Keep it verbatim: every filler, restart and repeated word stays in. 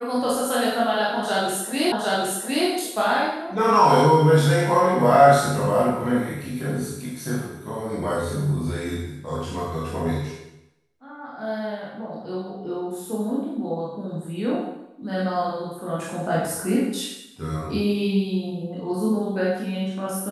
Perguntou se eu sabia trabalhar com JavaScript, com JavaScript, Python. Não, não, eu imaginei qual linguagem você trabalha, como é que, que, que, que, que você, qual linguagem você usa aí ultima, ultimamente? Ah, é, bom, eu, eu sou muito boa com Vue, né, no, no front com TypeScript, Tá. e uso no back-end bastante.